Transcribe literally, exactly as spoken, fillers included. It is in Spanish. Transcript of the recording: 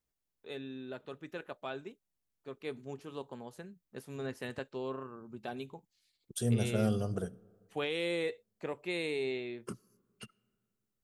el actor Peter Capaldi, creo que muchos lo conocen, es un excelente actor británico. Sí, me suena Eh, el nombre. Fue, creo que